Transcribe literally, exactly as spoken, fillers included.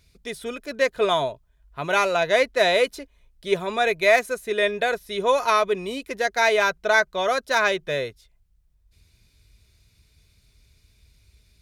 तिशुल्क देखलौं। हमरा लगैत अछि कि हमर गैस सिलेंडर सेहो आब नीक जकाँ यात्रा करऽ चाहैत अछि।